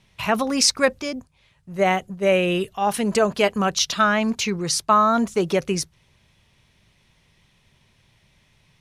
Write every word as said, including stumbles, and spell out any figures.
heavily scripted, that they often don't get much time to respond. They get these